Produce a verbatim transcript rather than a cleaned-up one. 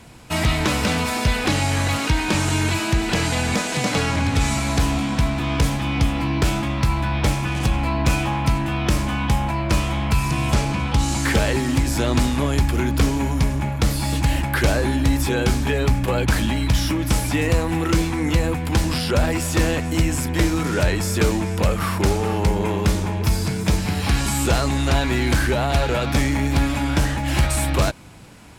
Калі за мной прыйдуць, калі цябе паклічуць цемры, не пужайся і збірайся ў паход. За намі гарады